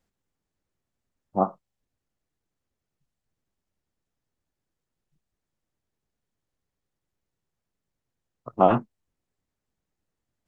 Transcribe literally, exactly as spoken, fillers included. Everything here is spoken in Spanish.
Ah, ajá.